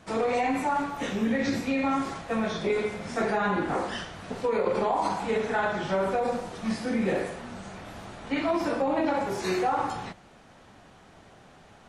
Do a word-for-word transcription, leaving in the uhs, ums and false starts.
dorojenca in več izjema, temveč del vsakdanjika. To je otrok, ki je hkrati žrtev in storilec. Tekom strokovnega posveta